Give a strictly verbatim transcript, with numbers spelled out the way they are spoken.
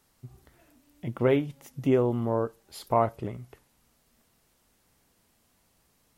A great deal more sparkling.